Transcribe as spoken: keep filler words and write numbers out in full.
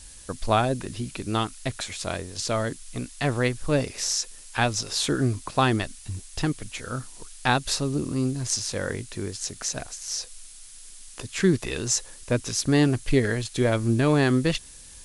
replied that he could not exercise his art in every place, as a certain climate and temperature were absolutely necessary to his success. The truth is that this man appears to have no ambition